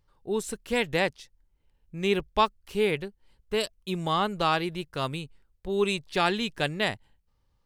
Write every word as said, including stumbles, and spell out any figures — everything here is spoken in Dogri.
उस खेढै च निरपक्ख खेढ ते इमानदारी दी कमी पूरी चाल्ली कन्नै